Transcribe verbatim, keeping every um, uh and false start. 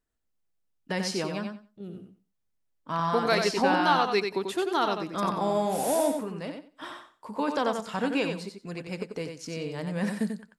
날씨 영향? 응. 아, 뭔가 이제 더운 나라도 있고 추운 나라도 있잖아. 어, 어, 어, 그렇네. 그거에 따라서 다르게 음식물이 배급될지 아니면